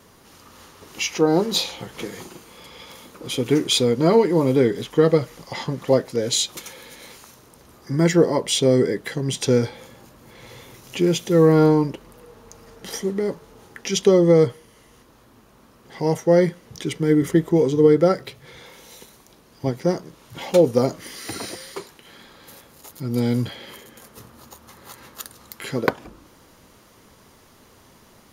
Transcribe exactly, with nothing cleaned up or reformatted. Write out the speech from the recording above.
strands. Okay, so do so now what you want to do is grab a, a hunk like this, measure it up so it comes to just around about just over halfway, just maybe three quarters of the way back, like that. Hold that and then cut it.